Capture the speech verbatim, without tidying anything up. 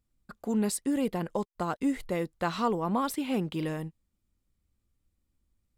kunnes yritän ottaa yhteyttä haluamaasi henkilöön.